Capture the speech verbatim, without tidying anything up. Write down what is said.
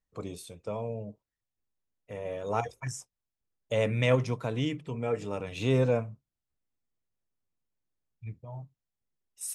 por isso. Então, é, lá faz é, mel de eucalipto, mel de laranjeira. Então,